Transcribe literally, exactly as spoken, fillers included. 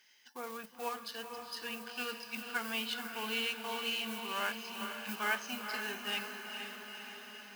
were reported to include information politically embarrassing, embarrassing to the detective.